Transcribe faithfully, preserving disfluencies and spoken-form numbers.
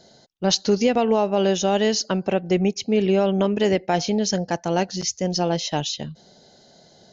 L'estudi avaluava aleshores en prop de mig milió el nombre de pàgines en català existents a la xarxa.